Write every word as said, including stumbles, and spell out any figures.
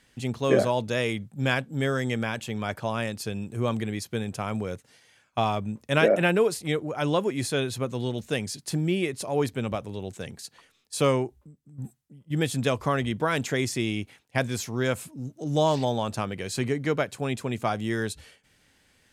changing clothes yeah. all day, mat- mirroring and matching my clients and who I'm going to be spending time with. Um, and I yeah. and I know it's, you know, I love what you said. It's about the little things. To me, it's always been about the little things. So you mentioned Dale Carnegie. Brian Tracy had this riff long, long, long time ago. So you go back twenty, twenty-five years.